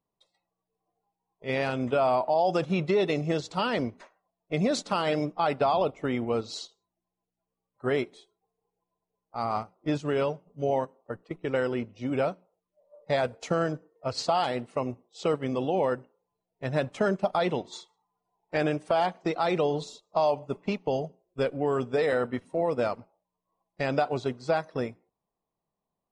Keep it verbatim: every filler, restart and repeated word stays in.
And uh, all that he did in his time, in his time, idolatry was great. Uh, Israel, more particularly Judah, had turned aside from serving the Lord and had turned to idols. And in fact, the idols of the people that were there before them. And that was exactly